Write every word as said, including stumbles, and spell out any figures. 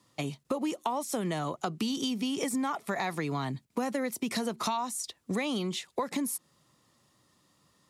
But we also know a B E V is not for everyone, whether it's because of cost, range, or concern.